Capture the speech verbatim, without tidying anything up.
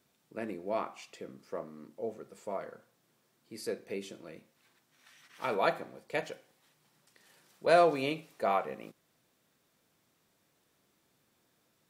Lenny watched him from over the fire. He said patiently, "I like 'em with ketchup." "Well, we ain't got any."